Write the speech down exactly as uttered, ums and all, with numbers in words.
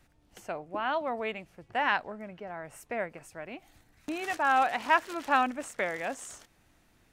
So while we're waiting for that, we're going to get our asparagus ready. We need about a half of a pound of asparagus.